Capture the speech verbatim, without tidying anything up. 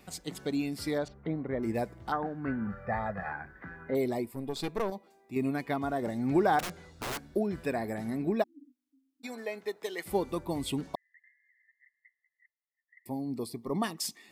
experiencias en realidad aumentada. El iPhone doce Pro tiene una cámara gran angular, una ultra gran angular y un lente telefoto con zoom. iPhone doce Pro Max